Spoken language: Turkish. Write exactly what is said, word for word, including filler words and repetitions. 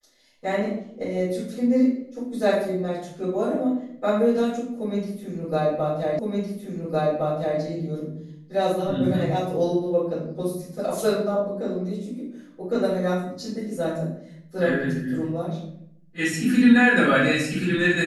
Yani e, Türk filmleri çok güzel filmler çıkıyor bu ara ama ben böyle daha çok komedi türünü galiba tercih komedi türünü galiba tercih ediyorum. Biraz Hı daha böyle hı. hayata olumlu bakalım, pozitif taraflarından bakalım diye. Çünkü o kadar hayatın içindeki zaten Evet, dramatik evet. durumlar. Eski filmler de vardı. Eski filmleri de